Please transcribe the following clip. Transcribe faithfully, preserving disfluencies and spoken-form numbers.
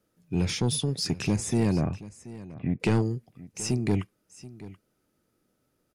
La chanson s'est classée à la du Gaon Singles Chart.